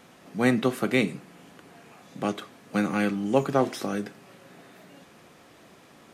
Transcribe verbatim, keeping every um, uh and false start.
went off again, but when I looked outside,